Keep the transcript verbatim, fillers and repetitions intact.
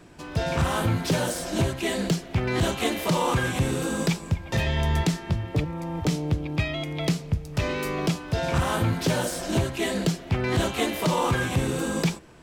I'm just looking, looking for you. I'm just looking, looking for you.